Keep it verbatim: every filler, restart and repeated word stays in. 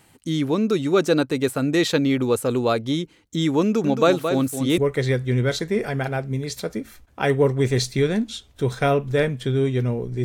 ಈ ಒಂದು ಯುವಜನತೆಗೆ ಸಂದೇಶ ನೀಡುವ ಸಲುವಾಗಿ ಈ ಒಂದು mobile phones work at university. I'm an administrative. I work with students to help them to do, you know,